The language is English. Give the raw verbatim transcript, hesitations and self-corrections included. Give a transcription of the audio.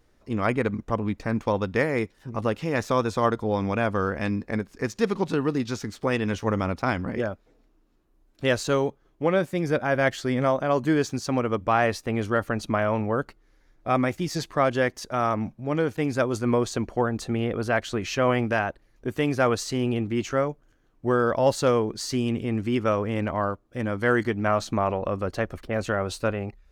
you know, I get a, probably ten, twelve a day of like, hey, I saw this article and whatever. And, and it's, it's difficult to really just explain in a short amount of time, right? Yeah. Yeah. So one of the things that I've actually, and I'll, and I'll do this in somewhat of a biased thing, is reference my own work. Uh, my thesis project, um, one of the things that was the most important to me, it was actually showing that the things I was seeing in vitro were also seen in vivo in our, in a very good mouse model of a type of cancer I was studying.